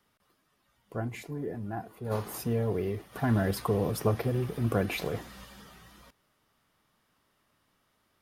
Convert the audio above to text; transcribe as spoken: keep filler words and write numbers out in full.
Brenchley and Matfield C O E Primary School is located in Brenchley.